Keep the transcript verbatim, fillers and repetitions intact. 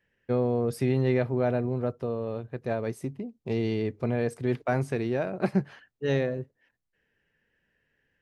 Yo, si bien llegué a jugar algún rato G T A Vice City y poner a escribir Panzer y ya, eh,